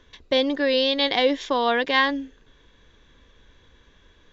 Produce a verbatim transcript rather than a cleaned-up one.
been green in oh four again.